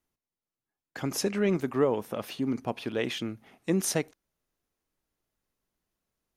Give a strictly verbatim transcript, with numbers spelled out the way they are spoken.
Considering the growth of human population, insect